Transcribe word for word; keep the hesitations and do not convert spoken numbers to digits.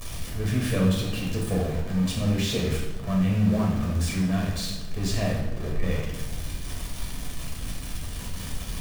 If he fails to keep the foal and its mother safe on any one of the three nights, his head will pay.